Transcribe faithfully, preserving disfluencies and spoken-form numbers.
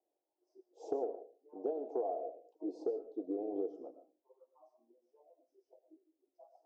So, don't try, he said to the Englishman.